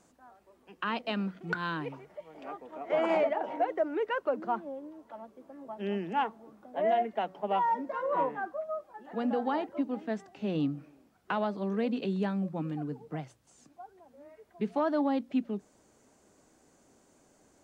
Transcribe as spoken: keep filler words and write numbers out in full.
I am mine. When the white people first came, I was already a young woman with breasts. Before the white people